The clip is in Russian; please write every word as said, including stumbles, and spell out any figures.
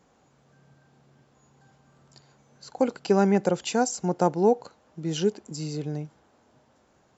сколько километров в час мотоблок бежит дизельный